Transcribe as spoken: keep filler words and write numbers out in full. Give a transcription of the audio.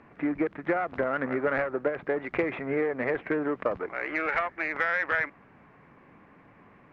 You get the job done, and you're going to have the best education year in the history of the Republic. Well, you helped me very, very much.